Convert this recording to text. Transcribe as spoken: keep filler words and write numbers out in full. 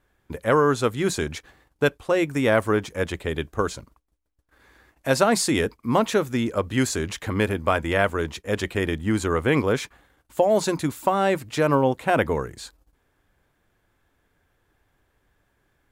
and errors of usage that plague the average educated person. As I see it, much of the abusage committed by the average educated user of English falls into five general categories.